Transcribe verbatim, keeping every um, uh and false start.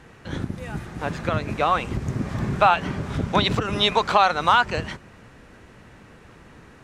Yeah. I just got to get going. But when you put a new car on the market,